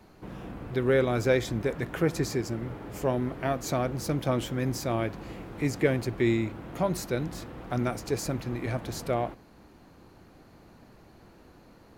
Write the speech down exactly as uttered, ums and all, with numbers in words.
The realization that the criticism from outside and sometimes from inside is going to be constant, and that's just something that you have to start